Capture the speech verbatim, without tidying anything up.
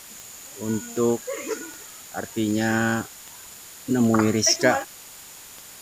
untuk artinya nemui Rizka